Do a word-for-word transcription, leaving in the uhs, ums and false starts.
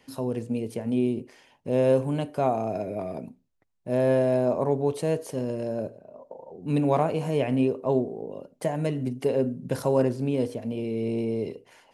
خوارزميات يعني. آه، هناك آه، آه، روبوتات آه، من ورائها يعني، أو تعمل بالد- بخوارزميات يعني.